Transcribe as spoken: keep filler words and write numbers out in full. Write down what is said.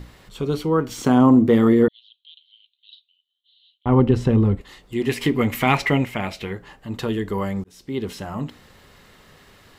So this word sound barrier, I would just say, look, you just keep going faster and faster until you're going the speed of sound.